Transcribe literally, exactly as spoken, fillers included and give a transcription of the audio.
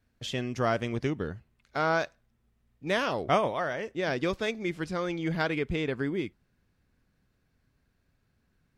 in driving with Uber? Uh, now. Oh, all right. Yeah, you'll thank me for telling you how to get paid every week.